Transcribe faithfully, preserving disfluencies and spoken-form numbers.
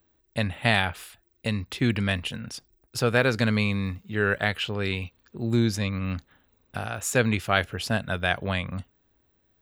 in half in two dimensions. So that is going to mean you're actually losing uh, seventy-five percent of that wing.